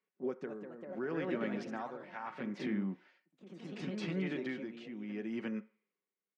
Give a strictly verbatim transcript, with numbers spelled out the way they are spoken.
what they're, what they're, what they're really, really doing is now they're having to continue, continue to do the Q E at even